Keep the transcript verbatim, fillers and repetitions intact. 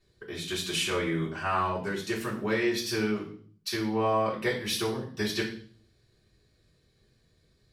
is just to show you how there's different ways to to uh, get your story. There's different